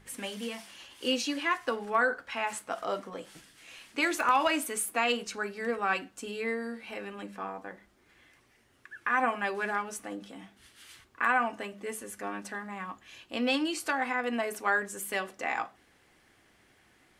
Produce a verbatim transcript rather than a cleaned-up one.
media is you have to work past the ugly. There's always a stage where you're like, dear Heavenly Father, I don't know what I was thinking. I don't think this is going to turn out. And then you start having those words of self-doubt.